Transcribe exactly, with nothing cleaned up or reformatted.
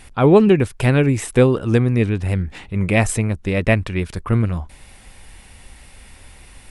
I wondered if Kennedy still eliminated him in guessing at the identity of the criminal.